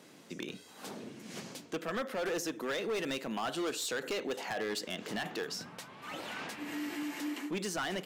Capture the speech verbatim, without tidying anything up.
P C B. The PermaProto is a great way to make a modular circuit with headers and connectors. We designed the